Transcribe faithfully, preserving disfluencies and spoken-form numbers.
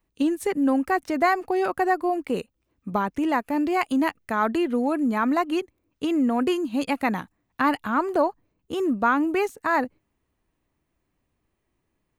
ᱤᱧ ᱥᱮᱡ ᱱᱚᱝᱠᱟ ᱪᱮᱫᱟᱜ ᱮᱢ ᱠᱚᱭᱚᱜ ᱟᱠᱟᱫᱟ ᱜᱚᱢᱠᱮ ? ᱵᱟᱹᱛᱤᱞ ᱟᱠᱟᱱ ᱨᱮᱭᱟᱜ ᱤᱧᱟᱹᱜ ᱠᱟᱹᱣᱰᱤ ᱨᱩᱣᱟᱹᱲ ᱧᱟᱢ ᱞᱟᱹᱜᱤᱫ ᱤᱧ ᱱᱚᱸᱰᱮᱧ ᱦᱮᱡ ᱟᱠᱟᱱᱟ ᱟᱨ ᱟᱢ ᱫᱚ ᱤᱧ ᱵᱟᱝᱵᱮᱥ ᱟᱨ